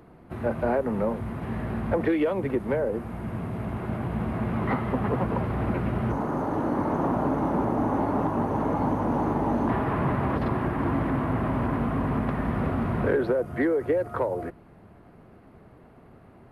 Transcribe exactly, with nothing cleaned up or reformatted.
I don't know. I'm too young to get married. There's that Buick Ed called it.